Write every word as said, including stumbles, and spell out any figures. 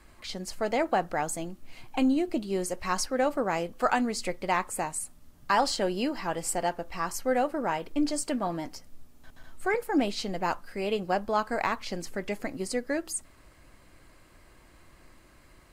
actions for their web browsing, and you could use a password override for unrestricted access. I'll show you how to set up a password override in just a moment. For information about creating web blocker actions for different user groups,